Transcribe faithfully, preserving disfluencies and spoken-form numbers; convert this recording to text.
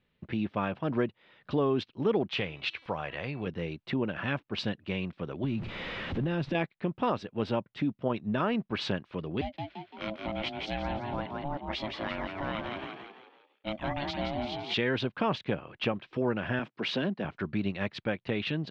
P five hundred closed little changed Friday with a two point five percent gain for the week. The NASDAQ Composite was up two point nine percent for the week. Shares of Costco jumped four point five percent after beating expectations.